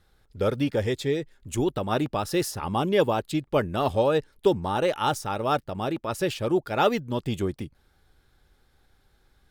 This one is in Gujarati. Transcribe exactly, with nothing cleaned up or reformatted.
દર્દી કહે છે, જો તમારી પાસે સામાન્ય વાતચીત પણ ન હોય તો મારે આ સારવાર તમારી પાસે શરૂ કરાવવી જ નહોતી જોઈતી.